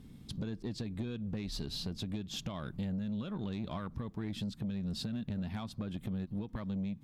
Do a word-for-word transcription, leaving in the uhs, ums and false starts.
But it, it's a good basis. It's a good start. And then literally our Appropriations Committee in the Senate and the House Budget Committee will probably meet